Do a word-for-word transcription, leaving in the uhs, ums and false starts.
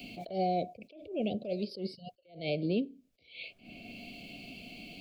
Eh, purtroppo non ho ancora visto Il Signore degli Anelli.